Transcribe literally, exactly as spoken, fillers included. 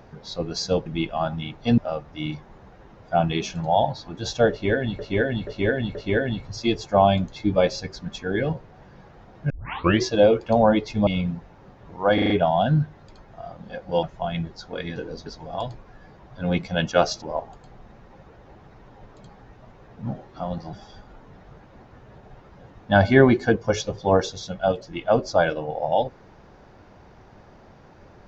So the sill would be on the in of the foundation wall. So we'll just start here, and you here, and you here, and you here, and you can see it's drawing two by six material. Brace it out. Don't worry too much being right on. Um, it will find its way as, as well, and we can adjust well. Oh, now here we could push the floor system out to the outside of the wall.